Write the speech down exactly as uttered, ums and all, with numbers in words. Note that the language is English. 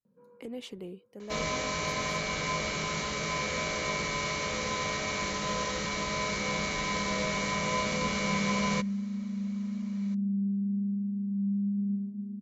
Initially, the label